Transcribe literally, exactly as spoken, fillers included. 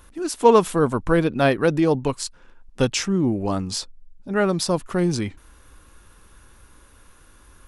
He was full of fervor, prayed at night, read the old books, the true ones, and read himself crazy.